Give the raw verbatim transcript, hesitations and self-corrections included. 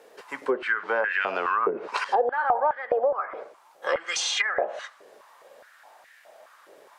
He put your badge on the run. I'm not a run anymore. I'm the sheriff.